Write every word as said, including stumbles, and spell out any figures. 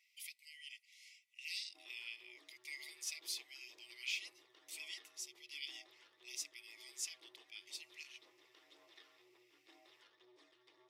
parfaitement huilé. Là, euh, quand un grain de sable se met dans la machine, très vite, ça peut dérailler. Là, c'est pas des grains de sable dont on parle, c'est une plage.